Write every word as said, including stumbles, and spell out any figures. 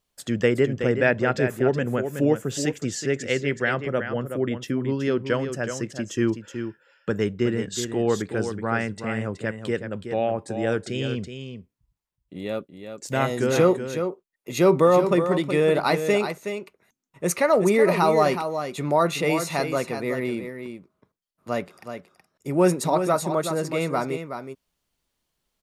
Dude, they didn't Dude, they play didn't bad. Play Deontay bad. Foreman Deontay went Foreman four for sixty-six. A J Brown put up one forty-two. Julio Jones had sixty-two. But they didn't, but they didn't score because, because Ryan Tannehill kept, kept getting the ball to the other team. team. Yep, yep. It's not and good. Joe, good. Joe, Joe Burrow Joe played, Burrow pretty, played good. pretty good. I think. I think it's kind of weird how like, how like Jamar Chase, Jamar Chase had like a had very, like, a very, like like he wasn't talked about too much in this game. But I mean, I mean.